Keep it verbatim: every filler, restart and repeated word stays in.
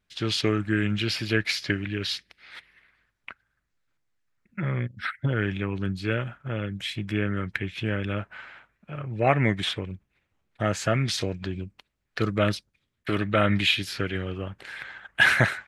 İşte soğuk görünce sıcak istiyor biliyorsun. Ee, Öyle olunca e, bir şey diyemiyorum peki hala. E, Var mı bir sorun? Ha sen mi sorduydun? Dur ben dur ben bir şey sorayım o zaman.